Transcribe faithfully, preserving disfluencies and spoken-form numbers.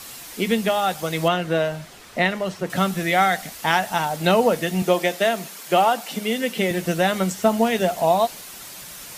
Even God, when he wanted the animals to come to the ark, uh, Noah didn't go get them. God communicated to them in some way that all